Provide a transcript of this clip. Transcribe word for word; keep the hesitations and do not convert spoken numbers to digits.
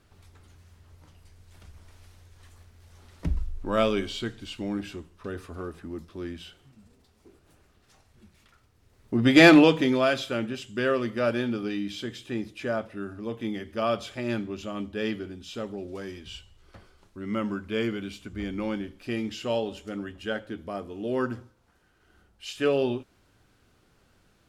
Riley is sick this morning, so pray for her if you would, please. We began looking last time, just barely got into the sixteenth chapter, looking at God's hand was on David in several ways. Remember, David is to be anointed king. Saul has been rejected by the Lord. Still,